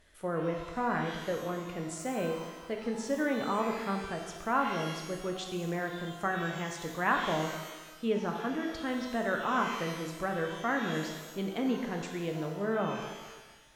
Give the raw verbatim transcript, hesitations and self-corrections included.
For with pride that one can say that considering all the complex problems with which the American farmer has to grapple, he is a hundred times better off than his brother farmers in any country in the world.